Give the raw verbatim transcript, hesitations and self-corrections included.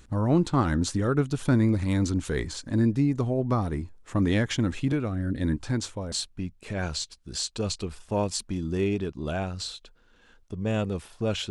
our own times, the art of defending the hands and face, and indeed the whole body, from the action of heated iron and intense fire. Be cast, this dust of thoughts be laid at last. The man of flesh